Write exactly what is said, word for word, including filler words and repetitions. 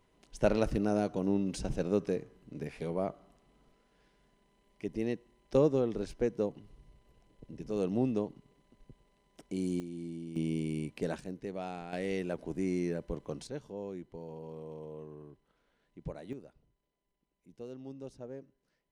Está relacionada con un sacerdote de Jehová que tiene todo el respeto de todo el mundo y que la gente va a él a acudir por consejo y por, y por ayuda. Y todo el mundo sabe